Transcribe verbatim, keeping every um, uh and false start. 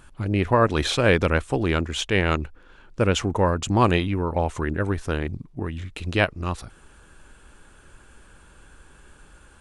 I need hardly say that I fully understand that as regards money, you are offering everything where you can get nothing.